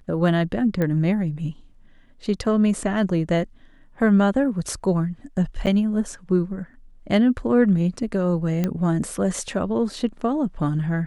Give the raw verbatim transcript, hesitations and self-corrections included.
But when I begged her to marry me, she told me sadly that her mother would scorn a penniless wooer, and implored me to go away at once, lest trouble should fall upon her.